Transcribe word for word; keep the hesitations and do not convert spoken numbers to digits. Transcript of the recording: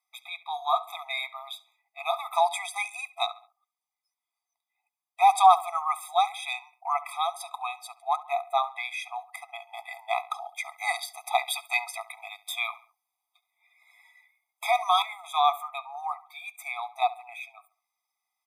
People love their neighbors. In other cultures, they eat them. That's often a reflection or a consequence of what that foundational commitment in that culture is, the types of things they're committed to. Ken Myers offered a more detailed definition of